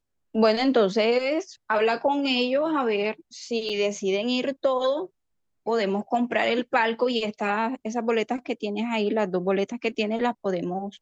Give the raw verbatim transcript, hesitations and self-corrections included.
Bueno, entonces habla con ellos a ver si deciden ir todos, podemos comprar el palco y estas, esas boletas que tienes ahí, las dos boletas que tienes, las podemos